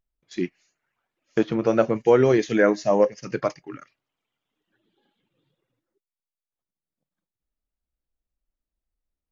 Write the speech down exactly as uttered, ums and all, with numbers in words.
Sí, le echo un montón de ajo en polvo y eso le da un sabor bastante particular.